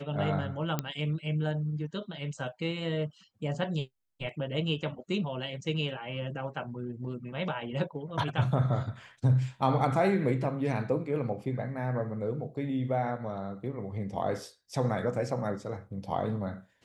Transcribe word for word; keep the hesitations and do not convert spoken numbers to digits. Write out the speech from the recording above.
gần đây mà À, mỗi lần mà em em lên YouTube mà em search cái ờ, danh sách nhạc, nhạc mà để nghe trong một tiếng hồ là em sẽ nghe lại đâu tầm mười mười mười mấy bài gì đó của Mỹ Tâm. ông anh thấy Mỹ Tâm với Hàn Tuấn kiểu là một phiên bản nam, và mình nữ một cái diva mà kiểu là một huyền thoại, sau này có thể sau này sẽ là huyền thoại, nhưng mà